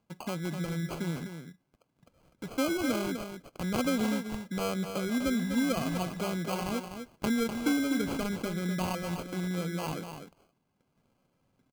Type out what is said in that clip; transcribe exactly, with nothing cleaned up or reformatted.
COVID nineteen. Before you know it, another week, month, or even year has gone by, and you're feeling the sense of imbalance in your life.